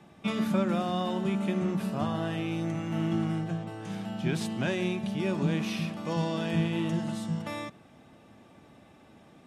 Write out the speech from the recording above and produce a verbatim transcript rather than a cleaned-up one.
For all we can find, just make your wish, boys.